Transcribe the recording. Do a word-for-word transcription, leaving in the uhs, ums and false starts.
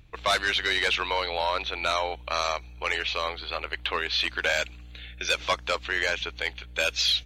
Five years ago, you guys were mowing lawns, and now uh, one of your songs is on a Victoria's Secret ad. Is that fucked up for you guys to think that that's